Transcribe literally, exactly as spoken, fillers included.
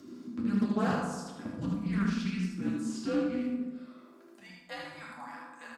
In the last couple of years, she's been studying the Enneagram and